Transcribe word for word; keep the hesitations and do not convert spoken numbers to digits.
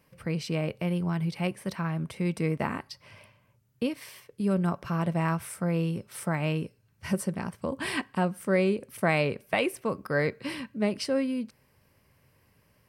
appreciate anyone who takes the time to do that. If you're not part of our free Frey, that's a mouthful, our free Frey Facebook group, make sure you